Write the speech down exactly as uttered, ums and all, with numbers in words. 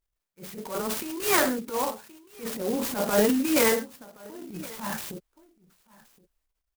ese conocimiento que se usa para el bien, puede triunfar.